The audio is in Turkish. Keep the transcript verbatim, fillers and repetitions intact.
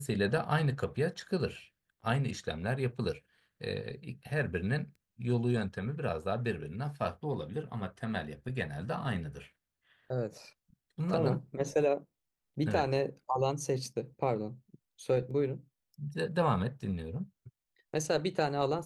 Dolayısıyla da aynı kapıya çıkılır. Aynı işlemler yapılır. Ee, her birinin yolu yöntemi biraz daha birbirinden farklı olabilir ama temel yapı genelde aynıdır. Evet. Bunların Tamam. Mesela bir evet, tane alan seçti. Pardon. Söyle, buyurun. de- devam et dinliyorum. Mesela bir tane alan